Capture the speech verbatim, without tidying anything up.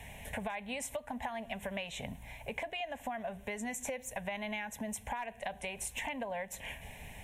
to provide useful, compelling information. It could be in the form of business tips, event announcements, product updates, trend alerts,